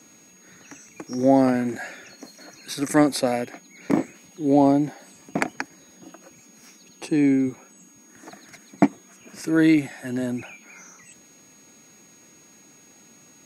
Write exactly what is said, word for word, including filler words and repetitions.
One. This is the front side. One, two, three, and then